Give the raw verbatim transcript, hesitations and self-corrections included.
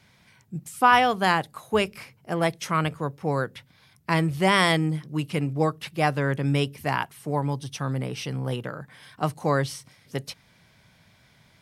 file that quick electronic report, and then we can work together to make that formal determination later. Of course, the t-